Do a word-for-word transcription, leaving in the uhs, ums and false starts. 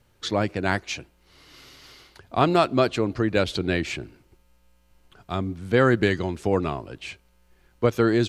looks like in action. I'm not much on predestination. I'm very big on foreknowledge. But there is